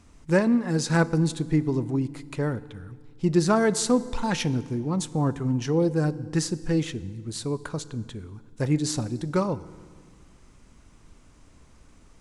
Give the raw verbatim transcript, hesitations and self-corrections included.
Then, as happens to people of weak character, he desired so passionately once more to enjoy that dissipation he was so accustomed to that he decided to go.